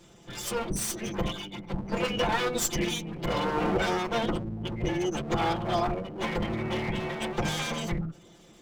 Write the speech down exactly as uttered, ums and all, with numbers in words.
Front Street, going down the street, go around and in my heart.